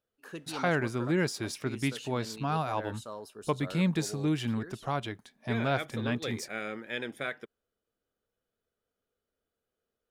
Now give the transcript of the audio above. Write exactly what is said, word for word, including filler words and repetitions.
Could be a much hired more as a productive lyricist for the country, Beach especially Boys' when we Smile look at album, ourselves but versus our became global disillusioned with the peers. project and Yeah, left in absolutely. nineteen... Um, and in fact, the